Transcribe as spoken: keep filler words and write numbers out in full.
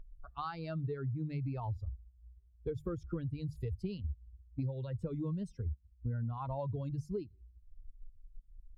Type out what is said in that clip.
I am there, you may be also. There's First Corinthians fifteen. Behold, I tell you a mystery. We are not all going to sleep,